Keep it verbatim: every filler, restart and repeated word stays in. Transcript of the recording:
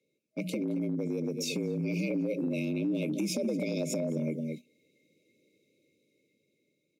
I can't remember the other two. I had them written down. I'm like, these other guys are like